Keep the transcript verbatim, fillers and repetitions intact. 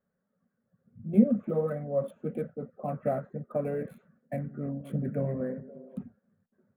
New flooring was fitted with contrasting colors and grooves in the doorway.